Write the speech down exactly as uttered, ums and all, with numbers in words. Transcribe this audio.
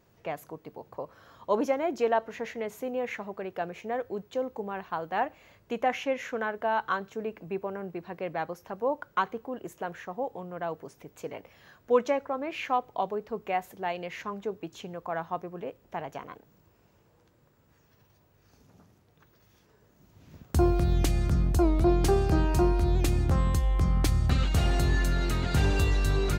Gas কর্তৃপক্ষ। অভিযানে জেলা প্রশাসনের সিনিয়র সহকারী কমিশনার উজ্জ্বল কুমার হালদার, তিতাসের সোনারগাঁ আঞ্চলিক বিপণন বিভাগের ব্যবস্থাপক আতিকুল ইসলাম সহ অন্যরা উপস্থিত ছিলেন। পর্যায়ক্রমে সব অবৈধ গ্যাস লাইনের সংযোগ বিচ্ছিন্ন করা হবে বলে তারা জানান।